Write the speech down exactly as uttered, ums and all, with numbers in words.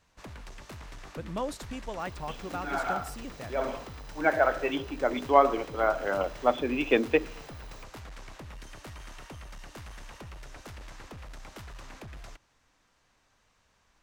But most people I talk to about this don't see it that way. Una característica habitual de nuestra uh, clase dirigente